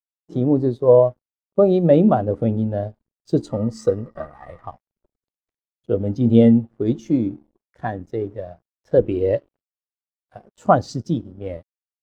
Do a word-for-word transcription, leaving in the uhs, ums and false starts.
题目就是说，婚姻美满的婚姻呢，是从神而来哈。所以我们今天回去看这个特别呃创世纪里面